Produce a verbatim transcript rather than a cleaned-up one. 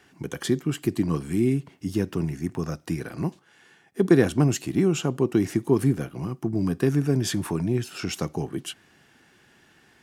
μεταξύ τους και την οδή για τον ειδίποδα τύραννο, επηρεασμένος κυρίως από το ηθικό δίδαγμα που μου μετέδιδαν οι συμφωνίες του Σωστακόβιτς.